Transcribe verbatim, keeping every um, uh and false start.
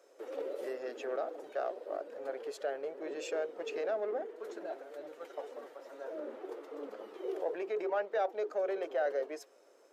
ये है जोड़ा, क्या बात है। नर की स्टैंडिंग पोजीशन कुछ कहना बोल में कुछ नहीं, पब्लिक की डिमांड पे आपने खौरे लेके आ गए बीस